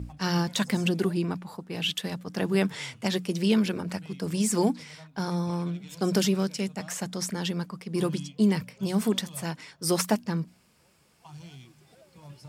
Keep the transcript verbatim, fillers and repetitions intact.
a čakám, že druhý ma pochopia, že čo ja potrebujem. Takže keď viem, že mám takúto výzvu uh, v tomto živote, tak sa to snažím ako keby robiť inak. Neofúčať sa, zostať tam